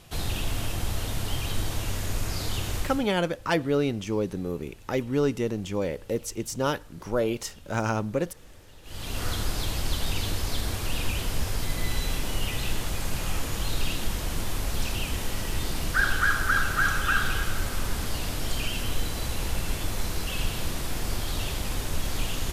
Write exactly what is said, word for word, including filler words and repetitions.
Coming out of it, I really enjoyed the movie. I really did enjoy it. It's it's not great, um, but it's...